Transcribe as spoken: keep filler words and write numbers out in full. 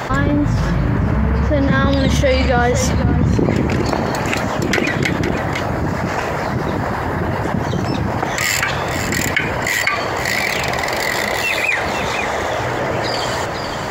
So now I'm going to show you guys.